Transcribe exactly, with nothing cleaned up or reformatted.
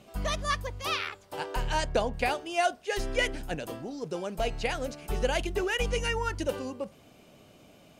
Good luck with that! Uh, uh, uh, don't count me out just yet. Another rule of the One Bite Challenge is that I can do anything I want to the food before...